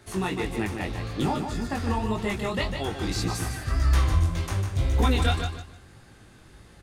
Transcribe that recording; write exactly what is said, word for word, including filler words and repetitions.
住まいでつなぎたい日本住宅ローンの提供でお送りします。こんにちは。